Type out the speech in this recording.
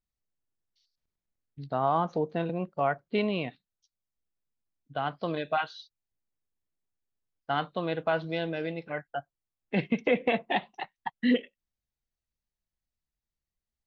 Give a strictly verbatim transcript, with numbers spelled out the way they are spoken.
दांत होते हैं लेकिन काटती नहीं है। दांत तो मेरे पास दांत तो मेरे पास भी है, मैं भी नहीं काटता।